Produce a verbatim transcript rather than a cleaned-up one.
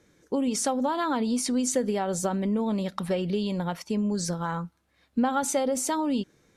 Ur yessaweḍ ara ɣer yiswi-s ad yerẓ amennuɣ n Yiqbayliyen ɣef timmuzɣa, ma ɣas ar ass-a ur yekfi.